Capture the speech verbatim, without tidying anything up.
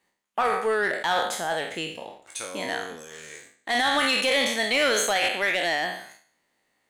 our word out to other people. Totally. You know? And then when you get into the news, like, we're going to